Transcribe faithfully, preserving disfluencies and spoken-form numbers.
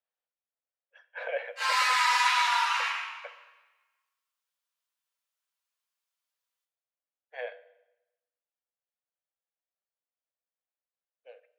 ええ。うん。